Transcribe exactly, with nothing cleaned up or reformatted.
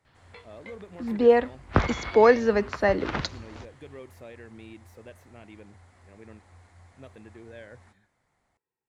Сбер, использовать салют.